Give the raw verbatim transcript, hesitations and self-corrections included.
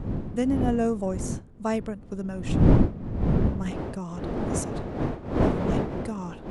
Then in a low voice, vibrant with emotion, "My God," he said. "Oh my God."